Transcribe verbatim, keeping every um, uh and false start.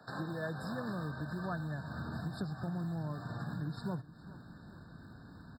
Серия один, добивание, ну все же, по-моему, Вячеслав